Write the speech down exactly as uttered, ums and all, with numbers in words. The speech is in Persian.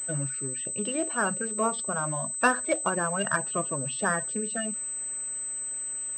اون شروع شه. اینجا یه پرانتز باز کنم ها. وقتی آدمای اطرافمون شرطی میشن